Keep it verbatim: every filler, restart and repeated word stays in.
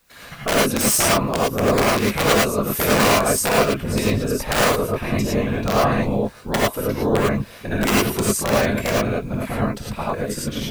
As is some of the colours of the film I started presented as powers of a painting and dyeing or wrath of a drawing in a beautiful display in a cabinet in the current art exhibition.